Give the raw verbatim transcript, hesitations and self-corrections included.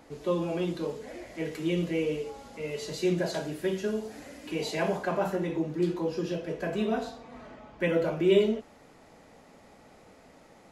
En todo momento el cliente eh, se sienta satisfecho, que seamos capaces de cumplir con sus expectativas, pero también